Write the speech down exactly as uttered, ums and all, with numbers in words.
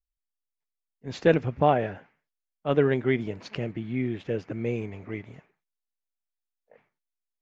Instead of papaya, other ingredients can be used as the main ingredient.